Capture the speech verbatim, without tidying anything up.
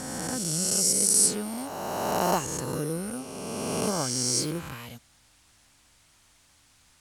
coloro vogliono sviluppare